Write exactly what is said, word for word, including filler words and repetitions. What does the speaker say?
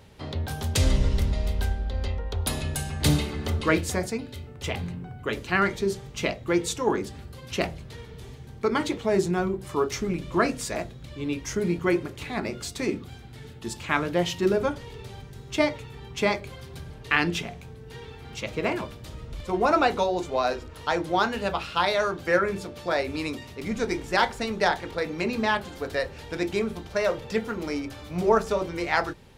Great setting? Check. Great characters? Check. Great stories? Check. But Magic players know for a truly great set, you need truly great mechanics too. Does Kaladesh deliver? Check, check, and check. Check it out. So one of my goals was I wanted to have a higher variance of play, meaning if you took the exact same deck and played many matches with it, that the games would play out differently, more so than the average.